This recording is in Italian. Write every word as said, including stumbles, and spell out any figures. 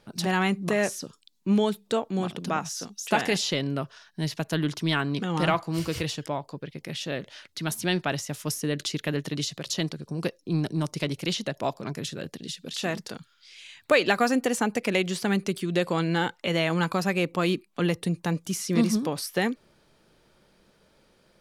cioè, veramente basso. molto molto, molto basso, basso. sta cioè... crescendo rispetto agli ultimi anni, no, però comunque cresce poco, perché cresce, l'ultima stima mi pare sia fosse del circa del tredici per cento, che comunque in, in ottica di crescita è poco, una crescita del tredici per cento. Certo. Poi la cosa interessante è che lei giustamente chiude con, ed è una cosa che poi ho letto in tantissime mm-hmm. risposte,